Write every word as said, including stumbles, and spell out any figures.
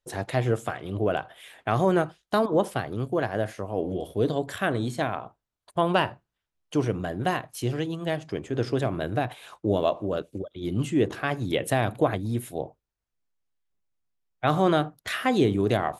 才开始反应过来。然后呢，当我反应过来的时候，我回头看了一下窗外，就是门外，其实应该准确的说叫门外。我我我邻居他也在挂衣服，然后呢，他也有点